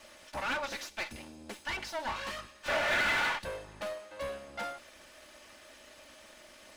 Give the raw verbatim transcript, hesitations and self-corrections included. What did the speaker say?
What I was expecting. Thanks a lot.